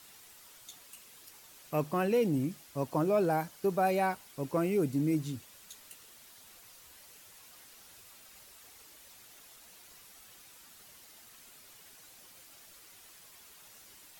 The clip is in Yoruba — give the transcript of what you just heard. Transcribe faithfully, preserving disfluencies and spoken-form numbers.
ọ̀kan lénìí ọ̀kan lọ́la tó bá yá ọ̀kan yóò di méjì.